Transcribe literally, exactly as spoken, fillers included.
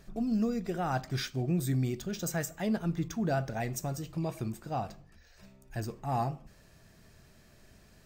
um null Grad geschwungen, symmetrisch. Das heißt, eine Amplitude hat dreiundzwanzig Komma fünf Grad. Also A